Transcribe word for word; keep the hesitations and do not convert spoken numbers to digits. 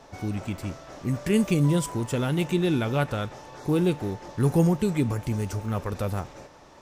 पूरी की थी। इन ट्रेन के इंजन्स को चलाने के लिए लगातार कोयले को लोकोमोटिव की भट्टी में झोंकना पड़ता था।